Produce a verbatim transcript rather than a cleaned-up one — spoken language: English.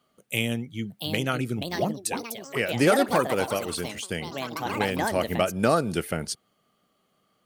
and you and may not even may not want even to. Want to. Yeah. yeah. The, the other part, part that I thought was interesting when talking, when talking about non-defense